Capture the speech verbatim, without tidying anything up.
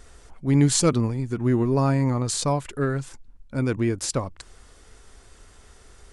We knew suddenly that we were lying on a soft earth and that we had stopped.